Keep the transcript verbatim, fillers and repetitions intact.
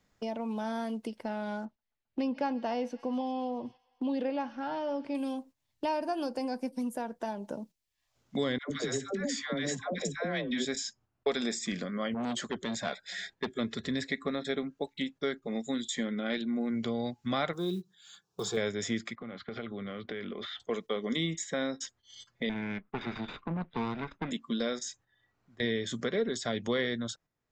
romántica. Me encanta eso, como muy relajado, que no, la verdad no tenga que pensar tanto. Bueno, pues esta lección, esta, esta de Avengers es por el estilo, no hay mucho que pensar. De pronto tienes que conocer un poquito de cómo funciona el mundo Marvel, o sea, es decir, que conozcas algunos de los protagonistas. Eh, pues eso es como todas las películas de superhéroes, hay buenos,